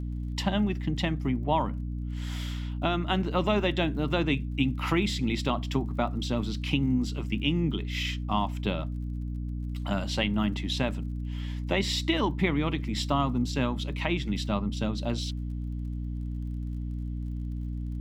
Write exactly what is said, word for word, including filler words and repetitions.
turn with contemporary Warren. Um, and although they don't, although they increasingly start to talk about themselves as kings of the English after, uh, say, nine two seven, they still periodically style themselves, occasionally style themselves as